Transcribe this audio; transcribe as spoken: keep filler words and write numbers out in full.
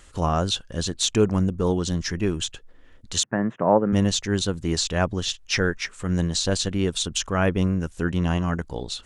clause, as it stood when the bill was introduced, dispensed all the ministers of the established church from the necessity of subscribing the thirty-nine articles.